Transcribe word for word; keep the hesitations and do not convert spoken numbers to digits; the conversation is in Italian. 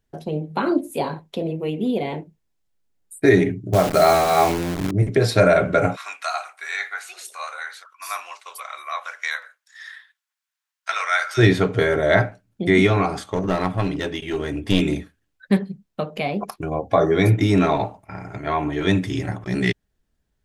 La tua infanzia, che mi vuoi dire? Sì, guarda, mm, mi piacerebbe raccontarti questa storia che secondo me è molto bella perché, allora, tu devi sapere che io Mhm. nasco da una famiglia di Juventini. Ok. Mio papà è Juventino, eh, mia mamma è Juventina, quindi